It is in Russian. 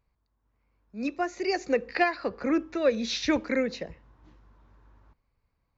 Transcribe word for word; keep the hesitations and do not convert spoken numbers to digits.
непосредственно каха крутой еще круче